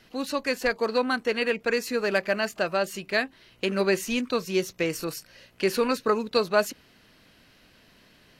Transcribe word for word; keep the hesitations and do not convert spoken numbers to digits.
puso que se acordó mantener el precio de la canasta básica en novecientos diez pesos, que son los productos básicos